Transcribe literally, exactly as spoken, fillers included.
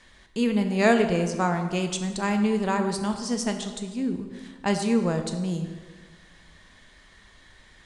Even in the early days of our engagement, I knew that I was not as essential to you as you were to me.